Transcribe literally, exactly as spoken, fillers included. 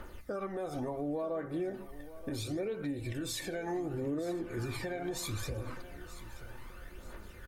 Arma d Nuɣwara-agi, yezmer ad yeglu s kra n wuguren di kra n yisebtar.